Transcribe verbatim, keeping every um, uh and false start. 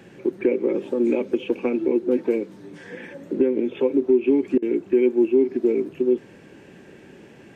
خودکر اصلا لب سخن باز نکرد. انسان بزرگیه، دل بزرگی داره، میتونه